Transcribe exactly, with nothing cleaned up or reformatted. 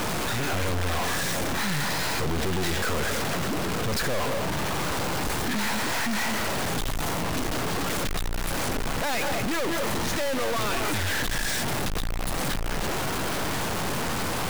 I don't know. But we did what we could. Let's go. Hey, you! Stay in the line!